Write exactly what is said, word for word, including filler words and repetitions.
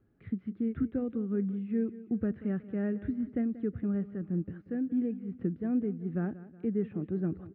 critiquer tout ordre religieux ou patriarcal, tout système qui opprimerait certaines personnes, il existe bien des divas et des chanteuses importantes.